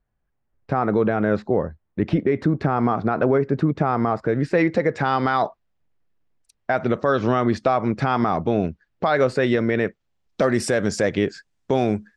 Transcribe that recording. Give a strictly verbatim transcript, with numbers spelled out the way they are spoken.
time to go down there and score. They keep their two timeouts, not to waste the two timeouts. Because if you say you take a timeout after the first run, we stop them, timeout, boom. Probably going to say you a minute, thirty-seven seconds, boom.